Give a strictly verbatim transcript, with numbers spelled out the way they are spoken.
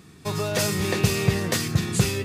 over me.